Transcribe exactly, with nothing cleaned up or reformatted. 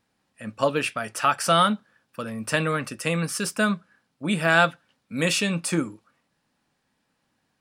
And published by Toxon for the Nintendo Entertainment System, we have Mission two.